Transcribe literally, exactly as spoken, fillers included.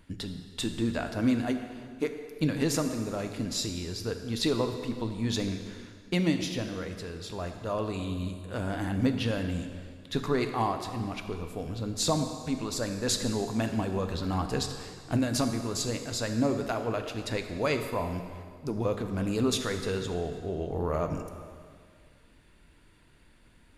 to, to do that. I mean, I, it, you know, here's something that I can see is that you see a lot of people using image generators like DALL-E uh, and Midjourney to create art in much quicker forms. And some people are saying this can augment my work as an artist, and then some people are, say, are saying no, but that will actually take away from the work of many illustrators or, or um,